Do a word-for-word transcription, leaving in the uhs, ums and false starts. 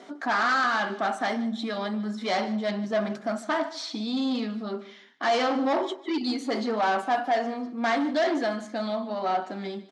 caro, passagem de ônibus, viagem de ônibus é muito cansativo. Aí eu morro de preguiça de ir lá, sabe? Faz uns, mais de dois anos que eu não vou lá também.